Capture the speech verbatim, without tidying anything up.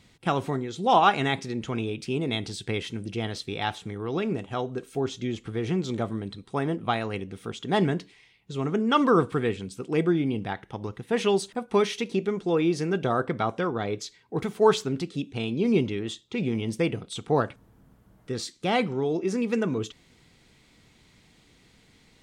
California's law, enacted in twenty eighteen in anticipation of the Janus v. A F S C M E ruling that held that forced dues provisions in government employment violated the First Amendment, is one of a number of provisions that labor union-backed public officials have pushed to keep employees in the dark about their rights or to force them to keep paying union dues to unions they don't support. This gag rule isn't even the most